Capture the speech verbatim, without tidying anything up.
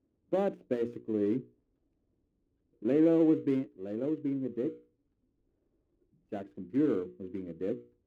But basically, Layla was being Layla was being a dick. Jack's computer was being a dick.